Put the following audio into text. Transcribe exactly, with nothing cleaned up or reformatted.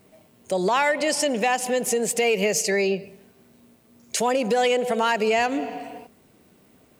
The largest investments in state history, twenty billion dollars from I B M,